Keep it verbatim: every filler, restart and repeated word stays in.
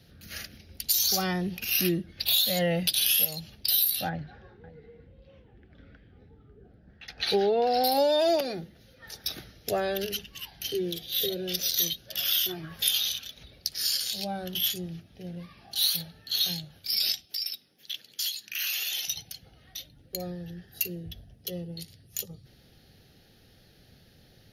One, two, three, four, five. Oh! One, two, three, four, five. One, two, three, four, five. One, two, three, four.